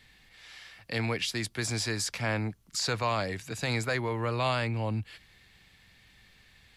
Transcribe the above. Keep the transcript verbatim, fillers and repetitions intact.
in which these businesses can survive. The thing is, they were relying on